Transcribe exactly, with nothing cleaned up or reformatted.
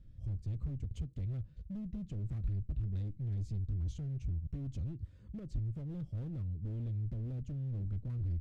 學者驅逐出境啊，呢啲做法係不合理、偽善同埋雙重標準。咁啊情況咧可能會令到咧中澳嘅關係